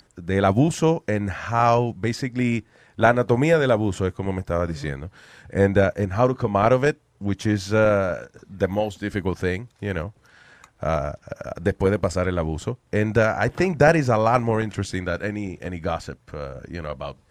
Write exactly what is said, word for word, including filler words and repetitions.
del abuso and how basically la anatomía del abuso es como me estaba diciendo, and uh, and how to come out of it, which is uh, the most difficult thing, you know, uh, después de pasar el abuso. And uh, I think that is a lot more interesting than any any gossip, uh, you know, about